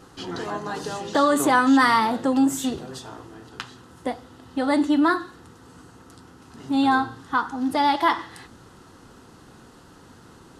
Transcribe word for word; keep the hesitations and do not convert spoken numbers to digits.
都想买东西。对，有问题吗？没有。好，我们再来看。